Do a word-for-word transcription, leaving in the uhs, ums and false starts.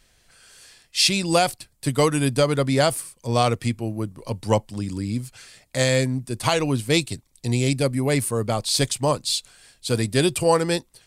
She left to go to the W W F. A lot of people would abruptly leave. And the title was vacant in the A W A for about six months. So they did a tournament.